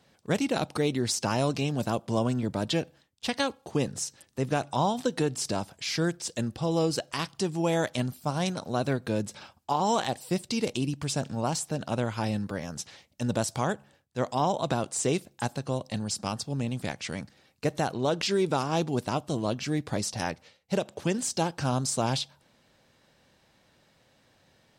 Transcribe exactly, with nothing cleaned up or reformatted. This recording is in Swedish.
Ready to upgrade your style game without blowing your budget? Check out Quince. They've got all the good stuff, shirts and polos, activewear and fine leather goods, all at fifty to eighty percent less than other high-end brands. And the best part? They're all about safe, ethical, and responsible manufacturing. Get that luxury vibe without the luxury price tag. Hit up quince.com slash